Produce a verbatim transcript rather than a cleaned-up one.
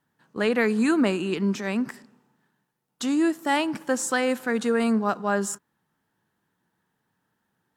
Later you may eat and drink. Do you thank the slave for doing what was